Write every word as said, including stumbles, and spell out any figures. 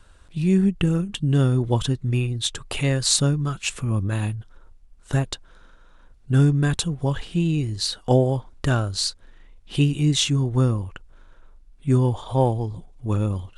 You don't know what it means to care so much for a man that, no matter what he is or does, he is your world, your whole world.